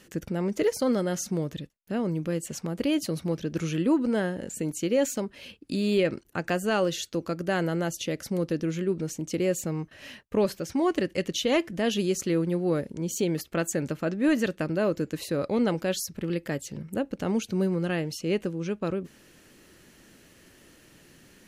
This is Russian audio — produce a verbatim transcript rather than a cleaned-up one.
к нам интерес, он на нас смотрит. Да? Он не боится смотреть, он смотрит дружелюбно, с интересом. И оказалось, что когда на нас человек смотрит дружелюбно, с интересом, просто смотрит, этот человек, даже если у него не семьдесят процентов от бедер, там, да, вот это все, он нам кажется привлекательным, да, потому что мы ему нравимся, и этого уже порой...